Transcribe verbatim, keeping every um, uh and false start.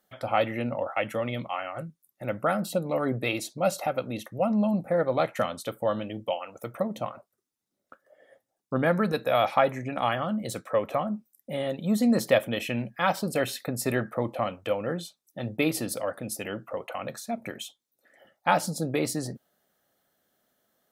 the hydrogen or hydronium ion, and a Brownstein-Lowry base must have at least one lone pair of electrons to form a new bond with a proton. Remember that the hydrogen ion is a proton, and using this definition, acids are considered proton donors, and bases are considered proton acceptors. Acids and bases